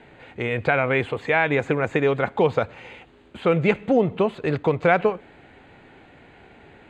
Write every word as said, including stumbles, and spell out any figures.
eh, entrar a redes sociales y hacer una serie de otras cosas. Son diez puntos el contrato.